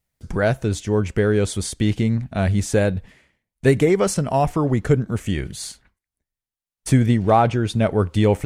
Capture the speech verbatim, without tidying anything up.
breath as George Berrios was speaking. Uh, he said, "They gave us an offer we couldn't refuse." To the Rogers Network deal for